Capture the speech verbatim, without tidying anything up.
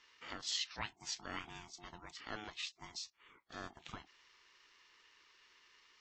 how straight the spine is, in other words, how much there's uh, between